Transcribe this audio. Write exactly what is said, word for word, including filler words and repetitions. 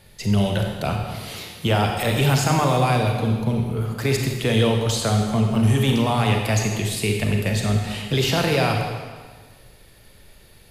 noudattaa. Ja, ja ihan samalla lailla, kun, kun kristittyjen joukossa on, on, on hyvin laaja käsitys siitä, miten se on. Eli sharia